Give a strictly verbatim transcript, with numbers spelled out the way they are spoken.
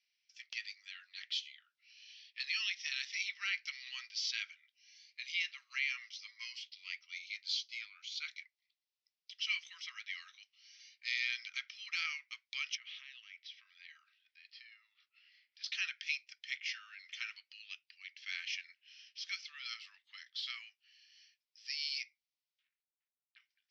to getting there next year. And the only thing, I think he ranked them one to seven, and he had the Rams the most likely, he had the Steelers second. So, of course, I read the article, and I pulled out a bunch of highlights from there to just kind of paint the picture in kind of a bullet point fashion. Let's go through those real quick. So, the